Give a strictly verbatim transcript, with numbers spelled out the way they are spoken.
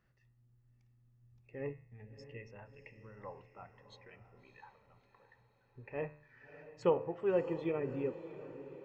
Okay, and in this case I have to convert it always back to a string for me to have an output. Okay, so hopefully that gives you an idea of